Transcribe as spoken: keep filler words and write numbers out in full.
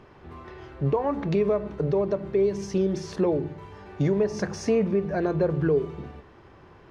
Don't give up though the pace seems slow. You may succeed with another blow.